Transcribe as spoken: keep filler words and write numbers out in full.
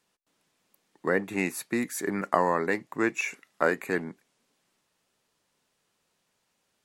When he speaks in our language I can